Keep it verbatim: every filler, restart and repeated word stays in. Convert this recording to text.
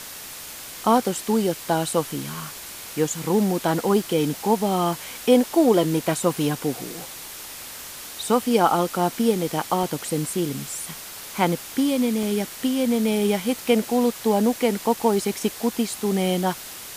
Aatos tuijottaa Sofiaa. Jos rummutan oikein kovaa, en kuule mitä Sofia puhuu. Sofia alkaa pienetä Aatoksen silmissä. Hän pienenee ja pienenee ja hetken kuluttua nuken kokoiseksi kutistuneena